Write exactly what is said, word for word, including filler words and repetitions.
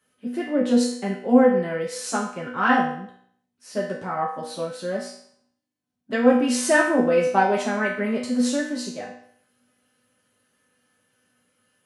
"If it were just an ordinary sunken island," said the powerful sorceress, "there would be several ways by which I might bring it to the surface again."